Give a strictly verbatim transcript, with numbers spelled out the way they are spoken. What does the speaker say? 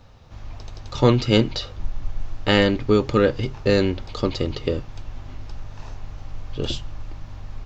content, and we'll put it in content here. Just